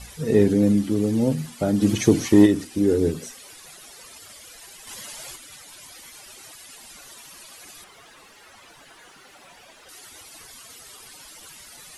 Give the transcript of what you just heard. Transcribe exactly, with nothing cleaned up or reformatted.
evrenin durumu bence birçok şeyi etkiliyor, evet.